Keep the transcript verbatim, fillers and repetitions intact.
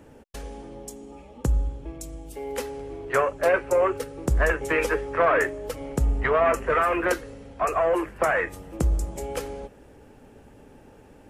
Your air force has been destroyed. You are surrounded on all sides.